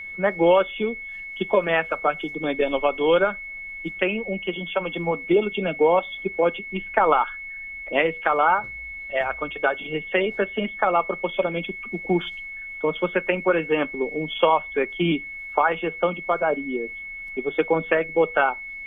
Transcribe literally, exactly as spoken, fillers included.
negócio que começa a partir de uma ideia inovadora e tem um que a gente chama de modelo de negócio que pode escalar. É escalar é, a quantidade de receitas sem escalar proporcionalmente o, o custo. Então, se você tem, por exemplo, um software que faz gestão de padarias e você consegue botar